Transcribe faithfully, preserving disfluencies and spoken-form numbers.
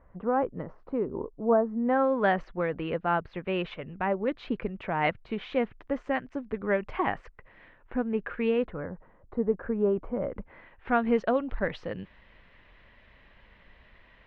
adroitness, too, was no less worthy of observation, by which he contrived to shift the sense of the grotesque from the creator to the created, from his own person